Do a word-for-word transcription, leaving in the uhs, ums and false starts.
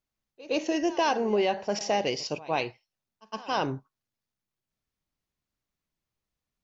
Beth oedd y darn mwyaf pleserus o'r gwaith, a pam?